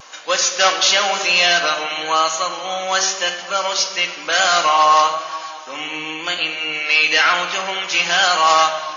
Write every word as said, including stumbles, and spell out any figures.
واستغشوا ثيابهم وأصروا واستكبروا استكبارا ثم إني دعوتهم جهارا